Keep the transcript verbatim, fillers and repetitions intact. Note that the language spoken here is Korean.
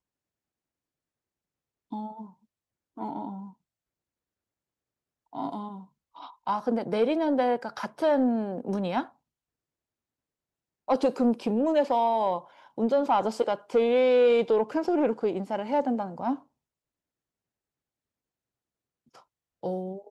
어. 어어어. 어어. 아 근데 내리는 데가 같은 문이야? 아 저 그럼 뒷문에서 운전사 아저씨가 들리도록 큰 소리로 그 인사를 해야 된다는 거야? 어.